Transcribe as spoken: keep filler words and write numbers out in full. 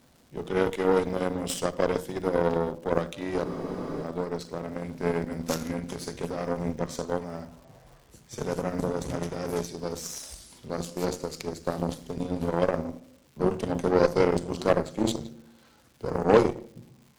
Yo creo que hoy no hemos aparecido por aquí, jugadores claramente mentalmente se quedaron en Barcelona celebrando las Navidades y las, las fiestas que estamos teniendo ahora. Lo último que voy a hacer es buscar excusas, pero hoy